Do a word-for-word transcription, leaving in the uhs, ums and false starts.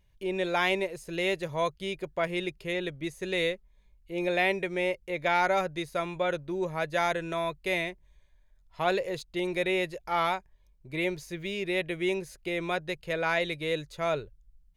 Inline sledge हॉकीक पहिल खेल बिस्ले, इंग्लैंडमे एगारह दिसम्बर दू हजार नओकेँ हल स्टिंगरेज आ ग्रिम्सबी रेडविंग्स के मध्य खेलायल गेल छल।